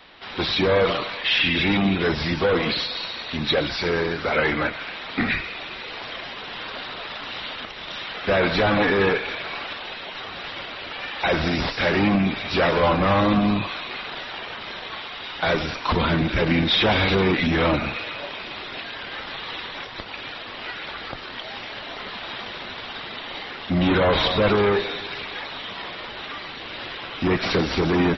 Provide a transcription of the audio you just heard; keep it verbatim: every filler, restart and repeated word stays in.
بسیار شیرین و زیبایی است این جلسه برای من. در جمع عزیزترین جوانان از کهن‌ترین شهر ایران، میراثبر یک سلسله